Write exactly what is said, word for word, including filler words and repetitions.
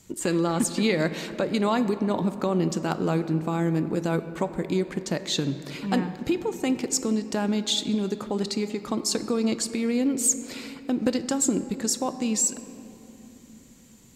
in last year, but you know, I would not have gone into that loud environment without proper ear protection. Yeah. And people think it's going to damage, you know, the quality of your concert going experience, um, but it doesn't, because what these